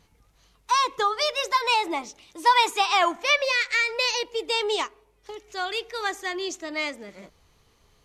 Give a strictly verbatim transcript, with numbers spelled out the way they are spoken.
Eto, vidiš da ne znaš. Zove se eufemija, a ne epidemija. Toliko vas, a ništa ne znate.